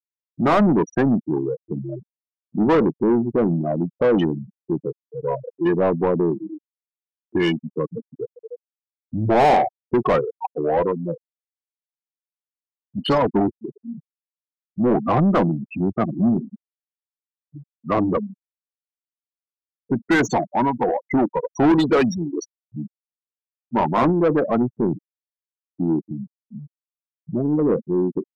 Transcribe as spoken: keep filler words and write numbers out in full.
何度選挙をやっても、いわゆる政治家になりたいような人たちから選ばれる政治家たちだから、まあ、世界は変わらない。じゃあどうするの？もうランダムに決めたらいいの？ランダム。てっぺいさん、あなたは今日から総理大臣です。まあ、漫画でありそうです。漫画ではそういうこと